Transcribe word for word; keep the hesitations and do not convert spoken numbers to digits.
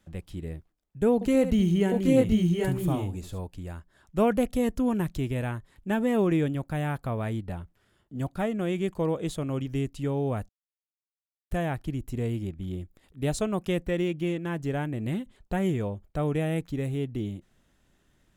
thekire ndũngĩndihia niĩ Tuba ũgĩcokia thondeketwo na kĩgera na we ũrĩ o nyoka ya kawaida. Nyoka ĩno ĩgĩkorwo ĩconorithĩtio ũũ atĩ ta yakiritire ĩgĩthiĩ. Ndiaconokete rĩngĩ na njĩra nene ta ĩyo ta ũrĩa yekire hĩndĩ